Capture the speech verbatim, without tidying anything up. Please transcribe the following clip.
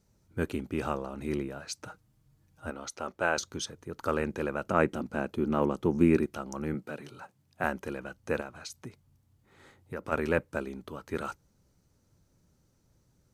Mökin pihalla on hiljaista. Ainoastaan pääskyset, jotka lentelevät aitan päätyyn naulatun viiritangon ympärillä, ääntelevät terävästi. Ja pari leppälintua tirahtaa.